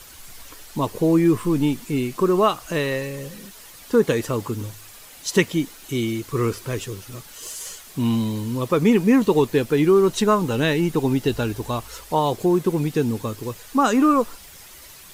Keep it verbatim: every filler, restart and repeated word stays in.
まあ、こういうふうに、これは、えー、豊田勲君の知的プロレス大賞ですが、うん、やっぱり見る、見るとこってやっぱりいろいろ違うんだね。いいとこ見てたりとか、ああ、こういうとこ見てんのかとか、まあいろいろ